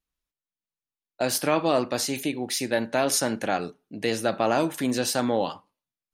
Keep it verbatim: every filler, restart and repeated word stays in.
Es troba al Pacífic occidental central: des de Palau fins a Samoa.